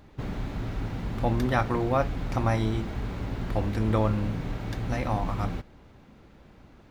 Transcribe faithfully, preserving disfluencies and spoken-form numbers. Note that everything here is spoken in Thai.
ผมอยากรู้ว่าทำไมผมถึงโดนไล่ออกอะครับ